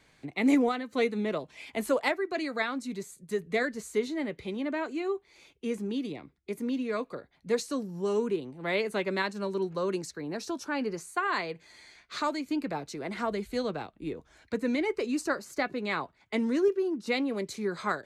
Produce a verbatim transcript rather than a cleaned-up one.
and they want to play the middle. And so everybody around you, their decision and opinion about you is medium. It's mediocre. They're still loading, right? It's like, imagine a little loading screen. They're still trying to decide how they think about you and how they feel about you. But the minute that you start stepping out and really being genuine to your heart